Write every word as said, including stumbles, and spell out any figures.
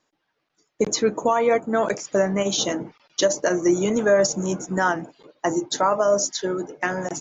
It required no explanation, just as the universe needs none as it travels through the endless